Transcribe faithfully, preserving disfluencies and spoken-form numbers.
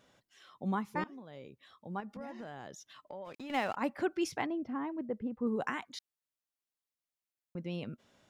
or my family or my brothers, yeah. or, you know, I could be spending time with the people who actually with me